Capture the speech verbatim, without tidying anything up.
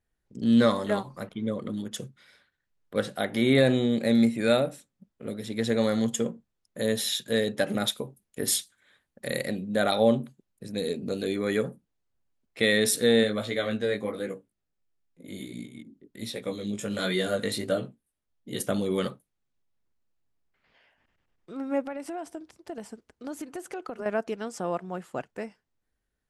No, no, No. aquí no, no mucho. Pues aquí en, en mi ciudad, lo que sí que se come mucho es eh, ternasco, que es eh, en- de Aragón, es de donde vivo yo, que es eh, básicamente de cordero. Y, y se come mucho en Navidades y tal, y está muy bueno. Me parece bastante interesante. ¿No sientes que el cordero tiene un sabor muy fuerte?